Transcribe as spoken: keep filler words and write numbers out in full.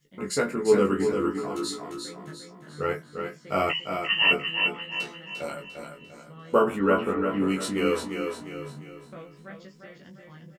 Eccentric will never get over cause, right? Right. Uh, uh, uh, uh, uh, uh, barbecue wrapped up a few weeks ago.